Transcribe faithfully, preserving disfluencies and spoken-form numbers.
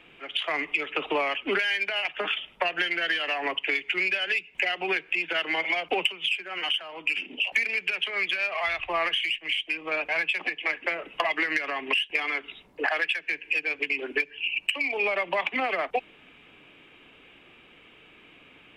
Çıkan yırtıklar, ürəyində artıq problemlər yaranıbdır. Gündəlik qəbul etdiyi dərmanlar otuz ikidən aşağı düşmüş. Bir müddət öncə ayaqları şişmişdi və hərəkət etməkdə problem yaranmışdı. Yəni hərəkət et edə bilmirdi. Tüm bunlara baxmayaraq